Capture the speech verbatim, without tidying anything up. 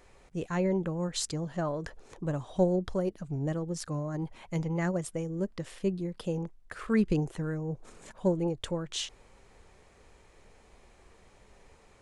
The iron door still held, but a whole plate of metal was gone, and now as they looked a figure came creeping through, holding a torch.